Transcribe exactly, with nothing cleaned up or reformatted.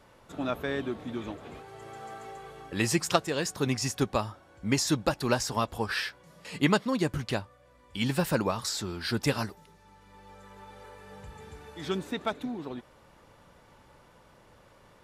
Ce qu'on a fait depuis deux ans. Les extraterrestres n'existent pas, mais ce bateau-là s'en rapproche. Et maintenant, il n'y a plus qu'à. Il va falloir se jeter à l'eau. Je ne sais pas tout aujourd'hui.